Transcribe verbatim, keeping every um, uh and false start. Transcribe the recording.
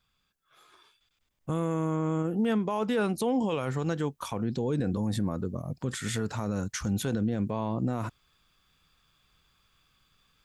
嗯，面包店综合来说，那就考虑多一点东西嘛，对吧？不只是它的纯粹的面包，那